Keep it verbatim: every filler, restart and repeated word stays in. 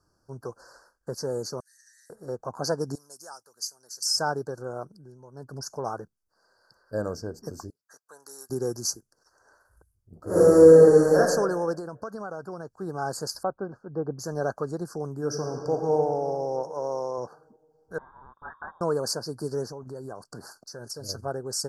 appunto, che c'è, c'è è qualcosa che di immediato, che sono necessari per uh, il movimento muscolare. Eh no, certo, e, sì. E quindi direi di sì. Okay. E adesso volevo vedere un po' di maratone qui, ma se è fatto il che bisogna raccogliere i fondi, io sono un poco uh, noia questa chiedere soldi agli altri, cioè nel senso eh. fare queste